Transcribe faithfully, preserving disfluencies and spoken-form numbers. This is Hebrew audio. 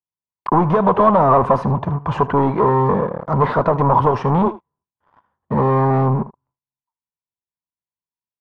הוא הגיע באותו עונה, רלף אסימוטל, פשוט הוא, אה, אני חתמתי מחזור שני, אה,